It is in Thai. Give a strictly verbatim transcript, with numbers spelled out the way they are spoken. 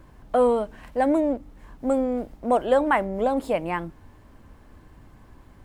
เออแล้วมึงมึงบทเรื่องใหม่มึงเริ่มเขียนยัง